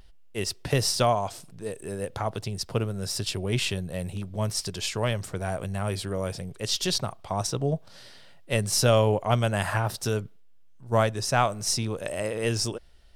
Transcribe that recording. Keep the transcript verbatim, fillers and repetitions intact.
is pissed off that, that Palpatine's put him in this situation, and he wants to destroy him for that. And now he's realizing it's just not possible. And so I'm going to have to ride this out and see what is,